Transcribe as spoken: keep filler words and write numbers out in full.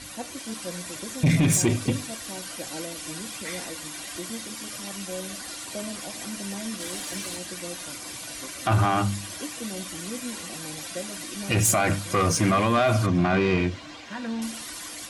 Herzlich willkommen zu Business Insider, dem Podcast für alle, die nicht nur ihr eigenes Business im Blick haben wollen, sondern auch am Gemeinwohl unserer Gesellschaft. Ajá. Ich bin Nancy Newton und an meiner Stelle wie immer... Exacto, si no lo das, pues nadie... Hallo.